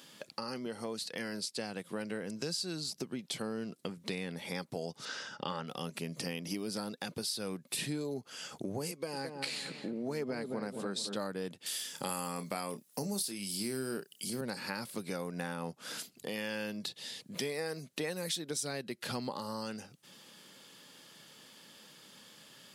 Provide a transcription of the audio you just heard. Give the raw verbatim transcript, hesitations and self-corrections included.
I'm your host, Aaron Static Render, and this is the return of Dan Hampel on Uncontained. He was on episode two way back, way back when I first started, uh, about almost a year, year and a half ago now. And Dan, Dan actually decided to come on